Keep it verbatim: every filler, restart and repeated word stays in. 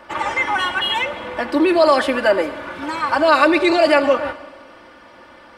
তুমি বলো অসুবিধা নেই। না আমি কি করে জানবো?